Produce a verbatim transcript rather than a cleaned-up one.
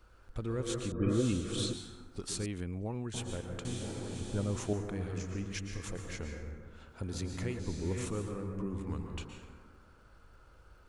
Paderewski believes that save in one respect, the pianoforte has reached perfection and is incapable of further improvement.